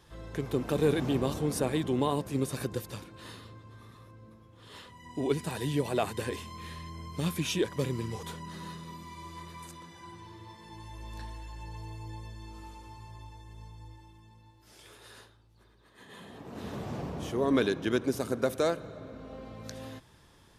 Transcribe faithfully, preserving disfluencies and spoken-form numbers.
كنت مقرر إني ما أخون سعيد وما أعطي نسخ الدفتر، وقلت علي وعلى أعدائي ما في شيء أكبر من الموت. شو عملت؟ جبت نسخ الدفتر؟